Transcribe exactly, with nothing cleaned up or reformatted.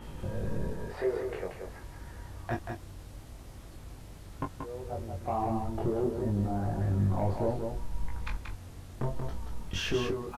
Syracuse. Found killed in, uh, in Oslo. Sure.